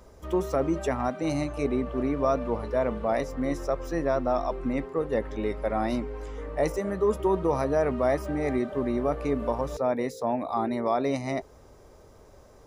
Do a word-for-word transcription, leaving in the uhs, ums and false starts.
तो सभी चाहते हैं कि ऋतु रिवाज दो हज़ार बाईस में सबसे ज़्यादा अपने प्रोजेक्ट लेकर आएं। ऐसे में दोस्तों दो हज़ार बाईस में ऋतु रिवा के बहुत सारे सॉन्ग आने वाले हैं।